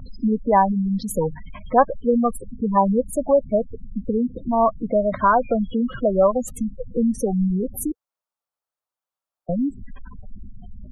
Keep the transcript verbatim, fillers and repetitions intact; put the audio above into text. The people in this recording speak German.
mit einem Menschen so. Gerade wenn man es die Heim nicht so gut hat, trinkt man in dieser kalten und dunklen Jahreszeit umso mehr Zeit.